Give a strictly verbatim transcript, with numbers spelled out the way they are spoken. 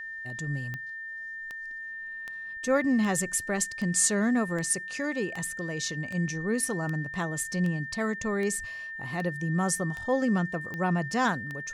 Adumim. Jordan has expressed concern over a security escalation in Jerusalem and the Palestinian territories ahead of the Muslim holy month of Ramadan, which